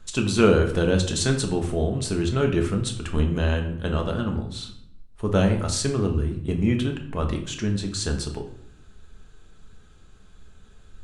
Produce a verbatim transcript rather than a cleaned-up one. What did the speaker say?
Just observe that as to sensible forms there is no difference between man and other animals, for they are similarly immuted by the extrinsic sensible.